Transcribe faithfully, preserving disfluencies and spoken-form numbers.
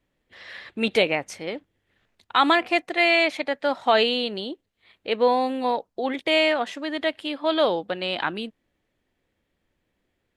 মিটে গেছে। আমার ক্ষেত্রে সেটা তো হয়ইনি। এবং উল্টে অসুবিধাটা কি হলো, মানে আমি